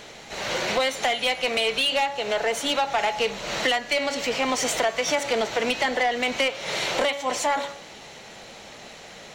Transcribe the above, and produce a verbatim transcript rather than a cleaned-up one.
el día que me diga, que me reciba, para que planteemos y fijemos estrategias que nos permitan realmente reforzar